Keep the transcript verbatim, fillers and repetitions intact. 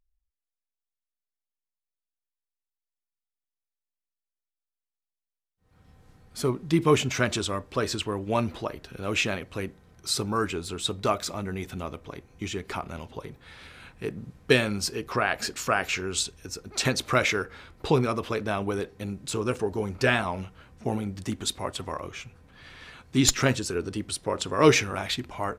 So deep ocean trenches are places where one plate, an oceanic plate, submerges or subducts underneath another plate, usually a continental plate. It bends, it cracks, it fractures, it's intense pressure pulling the other plate down with it, and so therefore going down, forming the deepest parts of our ocean. These trenches that are the deepest parts of our ocean are actually part